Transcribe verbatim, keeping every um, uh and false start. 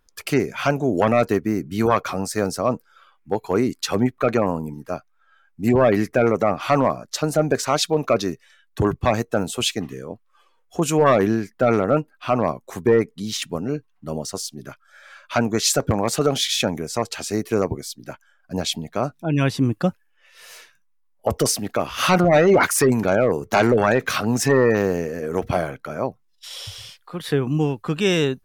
특히 한국 원화 대비 미화 강세 현상은 뭐 거의 점입가경입니다. 미화 일 달러당 한화 천삼백사십 원까지 돌파했다는 소식인데요. 호주화 일 달러는 한화 구백이십 원을 넘어섰습니다. 한국의 시사평론가 서정식 씨 연결해서 자세히 들여다보겠습니다. 안녕하십니까? 안녕하십니까? 어떻습니까? 한화의 약세인가요? 달러화의 강세로 봐야 할까요? 글쎄요. 뭐 그게